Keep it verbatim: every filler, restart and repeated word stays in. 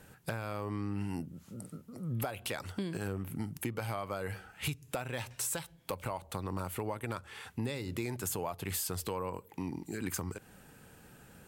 Um, verkligen. Mm. Um, vi behöver hitta rätt sätt att prata om de här frågorna. Nej, det är inte så att ryssen står och mm, liksom